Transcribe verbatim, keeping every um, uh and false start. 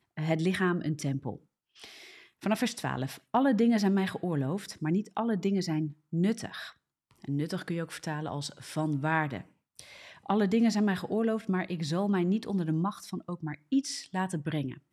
Het lichaam een tempel. Vanaf vers twaalf. Alle dingen zijn mij geoorloofd, maar niet alle dingen zijn nuttig. En nuttig kun je ook vertalen als van waarde. Alle dingen zijn mij geoorloofd, maar ik zal mij niet onder de macht van ook maar iets laten brengen.